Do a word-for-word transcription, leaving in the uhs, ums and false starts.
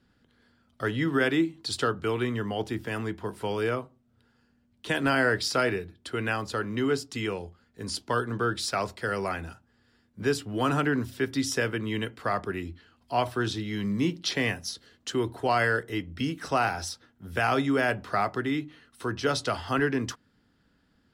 Are you ready to start building your multifamily portfolio? Kent and I are excited to announce our newest deal in Spartanburg, South Carolina. This one hundred fifty-seven unit property offers a unique chance to acquire a B-class value-add property for just one hundred twenty.